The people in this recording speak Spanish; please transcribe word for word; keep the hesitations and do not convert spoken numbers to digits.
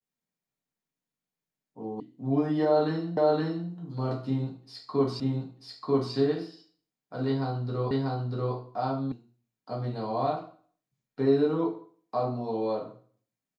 Woody Allen, Allen, Martin Scorsese, Scorsese, Alejandro, Alejandro Am- Amenábar, Pedro Almodóvar.